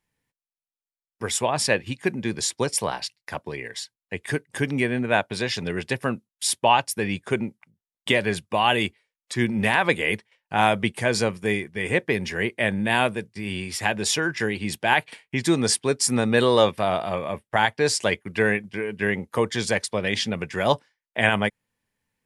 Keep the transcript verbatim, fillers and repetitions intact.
Brossoit said he couldn't do the splits last couple of years. He could, couldn't get into that position. There was different spots that he couldn't get his body to navigate uh, because of the, the hip injury. And now that he's had the surgery, he's back. He's doing the splits in the middle of uh, of practice, like during during coach's explanation of a drill. And I'm like,